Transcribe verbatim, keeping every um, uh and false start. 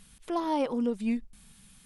Fly, all of you.